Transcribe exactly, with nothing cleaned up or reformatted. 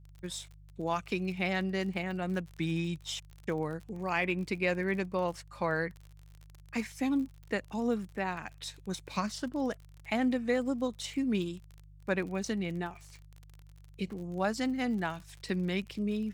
walking hand in hand on the beach or riding together in a golf cart. I found that all of that was possible and available to me, but it wasn't enough. It wasn't enough to make me